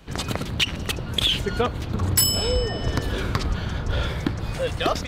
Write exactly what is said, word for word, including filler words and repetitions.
Picked up. Oh. The duffy.